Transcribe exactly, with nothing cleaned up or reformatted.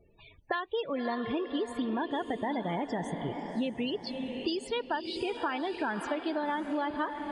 ताकि उल्लंघन की सीमा का पता लगाया जा सके। ये ब्रीच तीसरे पक्ष के फाइनल ट्रांसफर के दौरान हुआ था,